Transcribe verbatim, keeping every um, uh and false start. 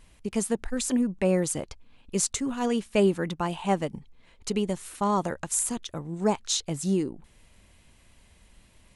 because the person who bears it is too highly favored by heaven to be the father of such a wretch as you.